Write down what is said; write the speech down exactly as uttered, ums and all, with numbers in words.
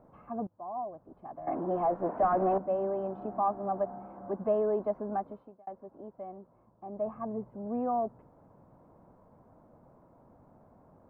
have a ball with each other. And he has this dog named Bailey, and she falls in love with, with Bailey just as much as she does with Ethan. And they have this real